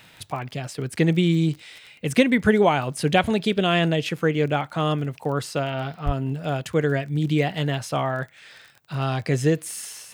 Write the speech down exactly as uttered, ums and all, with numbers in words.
podcast. So it's going to be, it's going to be pretty wild. So definitely keep an eye on night shift radio dot com and of course uh, on uh, Twitter at media N S R because uh, it's,